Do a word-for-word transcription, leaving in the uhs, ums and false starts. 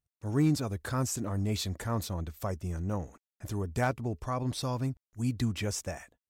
Marines are the constant our nation counts on to fight the unknown. And through adaptable problem solving, we do just that.